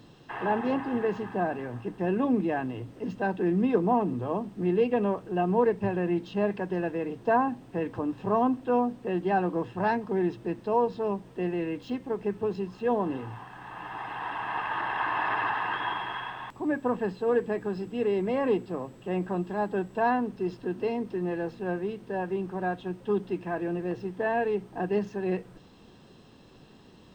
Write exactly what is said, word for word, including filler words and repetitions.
L'ambiente universitario, che per lunghi anni è stato il mio mondo, mi legano l'amore per la ricerca della verità, per il confronto, per il dialogo franco e rispettoso, delle reciproche posizioni. Come professore, per così dire, emerito, che ha incontrato tanti studenti nella sua vita, vi incoraggio tutti, cari universitari, ad essere